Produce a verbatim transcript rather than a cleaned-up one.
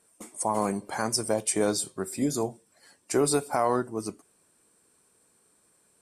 Following Panzavecchia's refusal, Joseph Howard was appointed